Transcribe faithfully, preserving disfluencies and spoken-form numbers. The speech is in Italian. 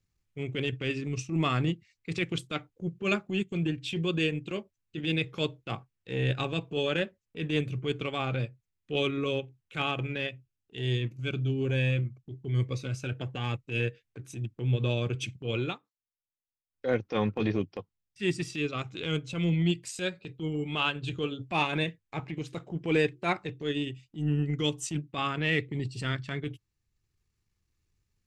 comunque nei paesi musulmani, che c'è questa cupola qui con del cibo dentro che viene cotta eh, a vapore e dentro puoi trovare pollo, carne e verdure come possono essere patate, pezzi di pomodoro, cipolla. Certo, un po' di tutto. Sì, sì, sì, esatto. È diciamo un mix che tu mangi col pane, apri questa cupoletta e poi ingozzi il pane e quindi ci sia- c'è anche